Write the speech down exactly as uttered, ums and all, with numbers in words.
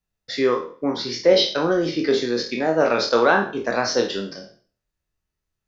L'edificació consisteix en una edificació destinada a restaurant i terrassa adjunta.